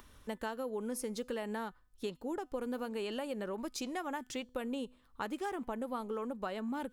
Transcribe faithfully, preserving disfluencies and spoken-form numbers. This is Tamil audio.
எனக்காக ஒன்னும் செஞ்சுக்கலன்னா என் கூட பிறந்தவங்க எல்லாம் என்ன ரொம்ப சின்னவனா ட்ரீட் பண்ணி அதிகாரம் பண்ணுவாங்களோன்னு பயமா இருக்கு.